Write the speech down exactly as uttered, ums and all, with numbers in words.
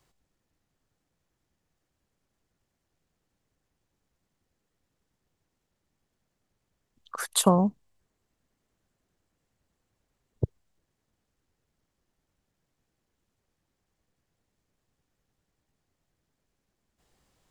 그쵸.